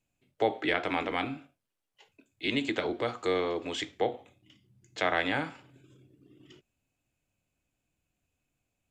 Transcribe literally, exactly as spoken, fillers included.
pop ya teman-teman. Ini kita ubah ke musik pop. Caranya